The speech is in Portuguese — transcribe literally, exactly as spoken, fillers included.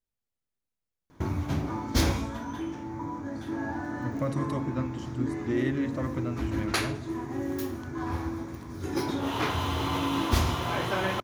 Enquanto eu tô cuidando dos, dos dele, ele estava cuidando dos meus, né?